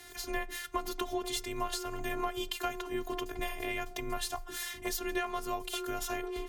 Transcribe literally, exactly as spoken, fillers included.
ですね、まあ、ずっと放置していましたので、まあ、いい機会ということでね、えー、やってみました。えー、それではまずはお聞きください。